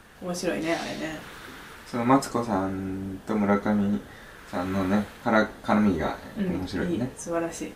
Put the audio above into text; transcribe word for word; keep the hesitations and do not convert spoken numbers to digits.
面白いねあれね。そのマツコさんと村上さんのね絡みが面白いね、うん、いい素晴らしい。